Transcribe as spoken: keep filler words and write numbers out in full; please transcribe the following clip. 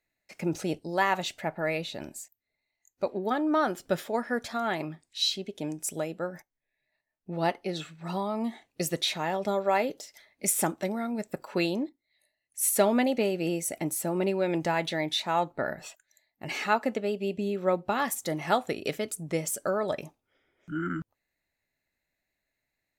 to complete lavish preparations. But one month before her time, she begins labor. What is wrong? Is the child all right? Is something wrong with the queen? So many babies and so many women die during childbirth. And how could the baby be robust and healthy if it's this early? Mm.